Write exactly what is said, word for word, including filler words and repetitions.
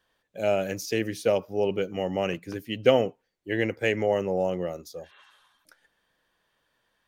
uh, and save yourself a little bit more money. Because if you don't, you're going to pay more in the long run. So.